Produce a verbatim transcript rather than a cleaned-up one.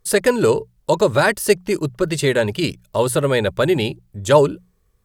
సెకన్లో ఒక వాట్ శక్తి ఉత్పత్తి చేయడానికి అవసరమైన పనిని జౌల్